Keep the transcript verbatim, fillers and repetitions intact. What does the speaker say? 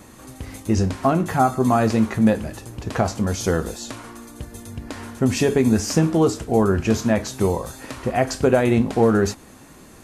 is an uncompromising commitment to customer service. From shipping the simplest order just next door to expediting orders